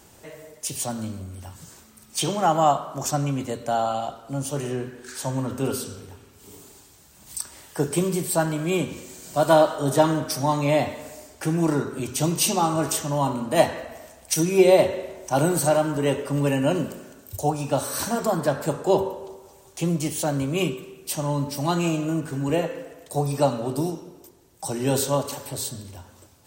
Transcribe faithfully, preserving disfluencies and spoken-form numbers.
집사님입니다. 지금은 아마 목사님이 됐다는 소리를 소문을 들었습니다. 그 김 집사님이 바다 의장 중앙에 그물을, 정치망을 쳐놓았는데 주위에 다른 사람들의 그물에는 고기가 하나도 안 잡혔고 김 집사님이 쳐놓은 중앙에 있는 그물에 고기가 모두 걸려서 잡혔습니다.